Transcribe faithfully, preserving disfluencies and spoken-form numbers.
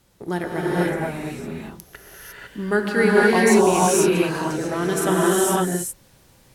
Let it run away. Mercury will also be exceeding with Uranus on this